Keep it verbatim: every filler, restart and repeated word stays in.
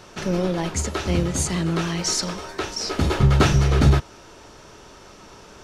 Girl likes to play with samurai swords.